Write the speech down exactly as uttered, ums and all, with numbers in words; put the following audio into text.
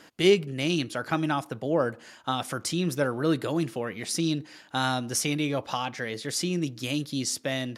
big names are coming off the board uh, for teams that are really going for it. You're seeing um, the San Diego Padres. You're seeing the Yankees spend